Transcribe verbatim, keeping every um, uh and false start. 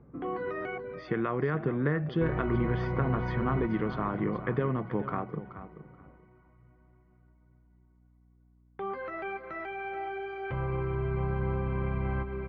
Si è laureato in legge all'Università Nazionale di Rosario ed è un avvocato.